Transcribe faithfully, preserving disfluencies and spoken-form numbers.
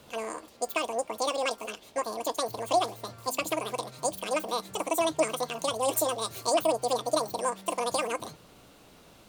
あのリッツ・カールトン、日光、ジェイダブリュー マリットならもう、えー、もちろん行きたいんですけども、それ以外にですね、宿泊したことないホテルが、えー、いくつかありますので、ちょっと今年のね、今私、あの怪我で療養中なんで、えー、今すぐにっていうふうにはできないんですけども、ちょっとこのね、怪我も治ってね、